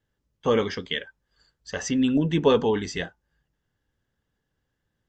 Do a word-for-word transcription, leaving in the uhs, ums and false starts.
todo lo que yo quiera. O sea, sin ningún tipo de publicidad.